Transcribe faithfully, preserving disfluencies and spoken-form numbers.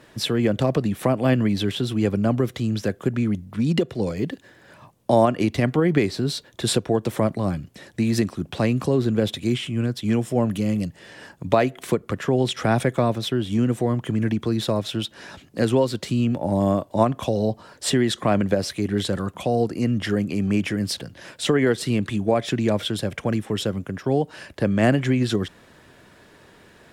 Surrey, on top of the frontline resources, we have a number of teams that could be re- redeployed on a temporary basis to support the front line. These include plainclothes investigation units, uniformed gang and bike foot patrols, traffic officers, uniformed community police officers, as well as a team on, on call serious crime investigators that are called in during a major incident. Surrey R C M P watch duty officers have twenty-four seven control to manage resources.